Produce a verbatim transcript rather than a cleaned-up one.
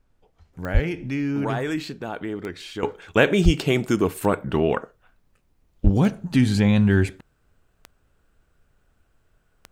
Right, dude? Riley should not be able to show... Let me he came through the front door. What do Xander's